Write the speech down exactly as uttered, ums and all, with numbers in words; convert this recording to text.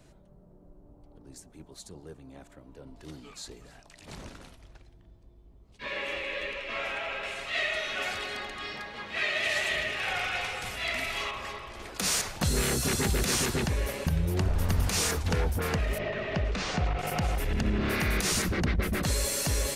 At least the people still living after I'm done doing it say that.